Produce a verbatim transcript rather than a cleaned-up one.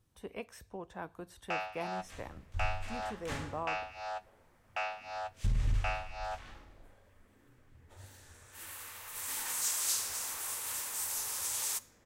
to export our goods to Afghanistan due to the embargo.